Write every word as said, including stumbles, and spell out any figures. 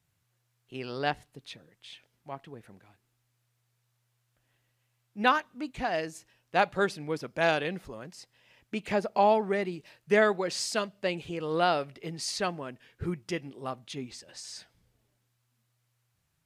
He left the church, walked away from God. Not because that person was a bad influence, because already there was something he loved in someone who didn't love Jesus.